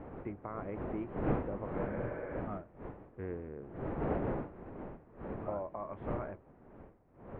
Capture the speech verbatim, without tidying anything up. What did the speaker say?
det er bare ikke det, der var godt. Øh, og, og, og så er